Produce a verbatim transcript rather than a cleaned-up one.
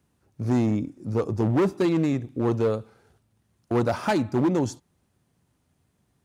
the, the, the width that you need, or the, or the height, the window's